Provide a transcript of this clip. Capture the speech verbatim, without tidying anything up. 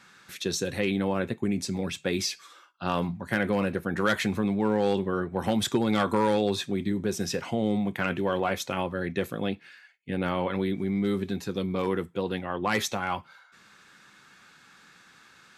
just said, hey, you know what? I think we need some more space. Um, we're kind of going a different direction from the world. We're, we're homeschooling our girls. We do business at home. We kind of do our lifestyle very differently, you know, and we, we moved into the mode of building our lifestyle